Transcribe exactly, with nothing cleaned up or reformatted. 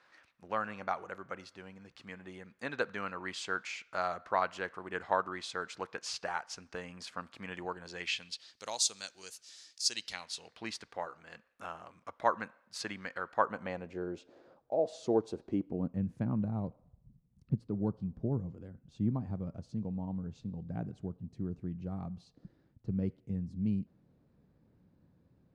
learning about what everybody's doing in the community, and ended up doing a research uh, project where we did hard research, looked at stats and things from community organizations, but also met with city council, police department, um, apartment city ma- or apartment managers, all sorts of people, and, and found out it's the working poor over there. So you might have a, a single mom or a single dad that's working two or three jobs to make ends meet.